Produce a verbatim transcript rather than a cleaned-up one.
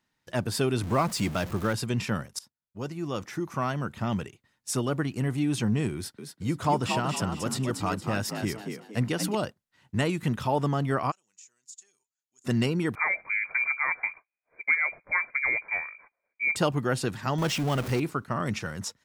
This episode is brought to you by Progressive Insurance. Whether you love true crime or comedy, celebrity interviews or news, you call, you the, call shots the shots on what's in your podcast, podcast queue. And guess and what? Now you can call them on your auto insurance too. With the Name Your... Tell Progressive how much you want to pay for car insurance,